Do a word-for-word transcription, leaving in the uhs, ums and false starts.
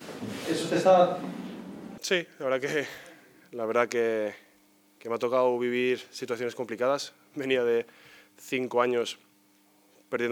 ¿Eso te está...? Sí, la verdad que, la verdad que, que me ha tocado vivir situaciones complicadas. Venía de cinco años perdiendo